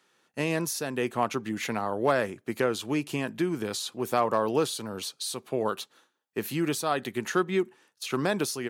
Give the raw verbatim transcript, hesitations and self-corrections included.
and send a contribution our way, because we can't do this without our listeners' support. If you decide to contribute, it's tremendously